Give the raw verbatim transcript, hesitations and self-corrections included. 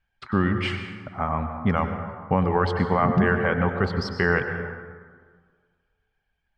Scrooge, um, you know, one of the worst people out there, had no Christmas spirit.